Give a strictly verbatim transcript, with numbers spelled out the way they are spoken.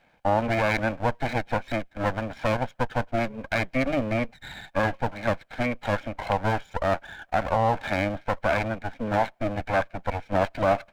on the island. What does H R C deliver in the service? But what we ideally need is that we have three-person covers uh, at all times, that the island is not being neglected, that it's not left